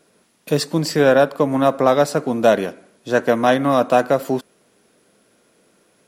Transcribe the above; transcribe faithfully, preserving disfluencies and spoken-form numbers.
És considerat com una plaga secundària, ja que mai no ataca fustes.